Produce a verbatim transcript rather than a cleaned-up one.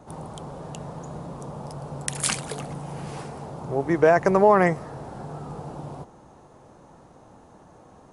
We'll be back in the morning.